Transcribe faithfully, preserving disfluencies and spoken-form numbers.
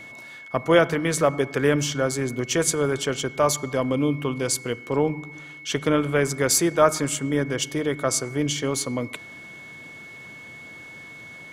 Apoi a trimis la Betleem și le-a zis, duceți-vă de cercetați cu deamănuntul despre prunc și când îl veți găsi, dați-mi și mie de știre ca să vin și eu să mă închid.